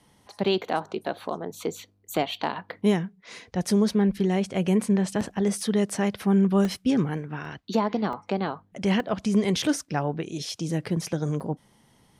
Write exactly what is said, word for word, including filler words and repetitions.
prägt auch die Performances sehr stark. Ja, dazu muss man vielleicht ergänzen, dass das alles zu der Zeit von Wolf Biermann war. Ja, genau, genau. Der hat auch diesen Entschluss, glaube ich, dieser Künstlerinnengruppe